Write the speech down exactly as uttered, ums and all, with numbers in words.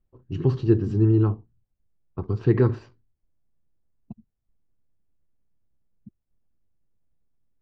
Je pense qu'il y a des ennemis là. Après, fais gaffe.